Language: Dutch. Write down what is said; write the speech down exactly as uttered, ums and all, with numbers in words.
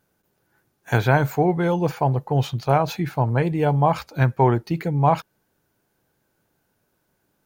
Er zijn voorbeelden van de concentratie van mediamacht en politieke macht.